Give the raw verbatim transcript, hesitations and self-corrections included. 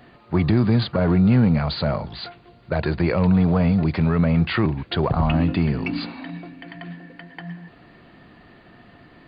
We do this by renewing ourselves. That is the only way we can remain true to our ideals.